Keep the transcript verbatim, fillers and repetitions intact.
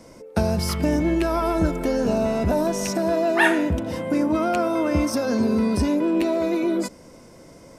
I've spent all of the love I saved. We were always a losing game.